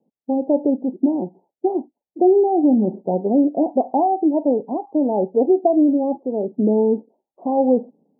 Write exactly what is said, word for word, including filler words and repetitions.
Well, I thought they just know. Yes, they know when we're struggling. But all the other afterlife, everybody in the afterlife knows how we're